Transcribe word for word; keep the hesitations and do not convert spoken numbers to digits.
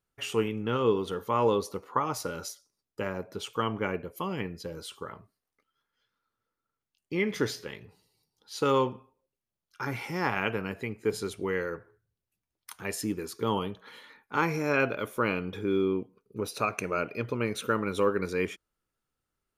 actually knows or follows the process that the Scrum Guide defines as Scrum. Interesting. So I had, and I think this is where I see this going, I had a friend who was talking about implementing Scrum in his organization.